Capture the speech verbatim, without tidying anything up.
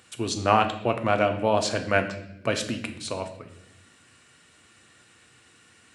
This was not what Madame Voss had meant by speaking softly.